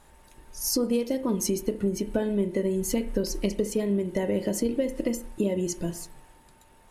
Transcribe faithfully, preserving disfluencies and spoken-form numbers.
Su dieta consiste principalmente de insectos, especialmente abejas silvestres y avispas.